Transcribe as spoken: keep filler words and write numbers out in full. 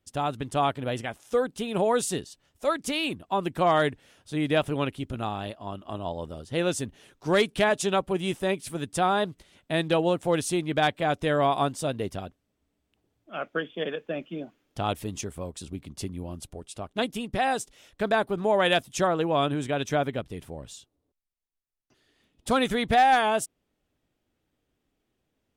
As Todd's been talking about, he's got thirteen horses. thirteen on the card, so you definitely want to keep an eye on, on all of those. Hey, listen, great catching up with you. Thanks for the time, and uh, we'll look forward to seeing you back out there uh, on Sunday, Todd. I appreciate it. Thank you. Todd Fincher, folks, as we continue on Sports Talk. nineteen past. Come back with more right after Charlie Wan, who's got a traffic update for us. twenty-three past.